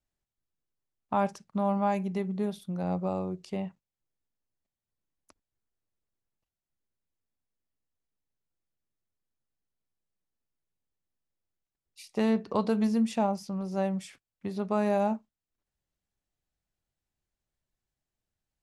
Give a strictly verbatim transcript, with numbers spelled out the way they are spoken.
Artık normal gidebiliyorsun galiba o ülkeye. İşte o da bizim şansımızaymış. Bizi bayağı